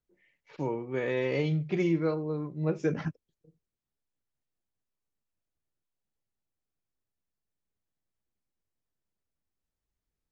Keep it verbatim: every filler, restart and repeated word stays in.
Fogo, é, é incrível uma cena.